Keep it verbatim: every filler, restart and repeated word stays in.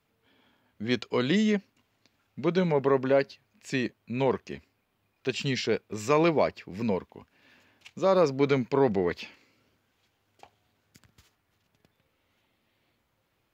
від олії будемо обробляти ці норки. Точніше, заливати в норку. Зараз будемо пробувати.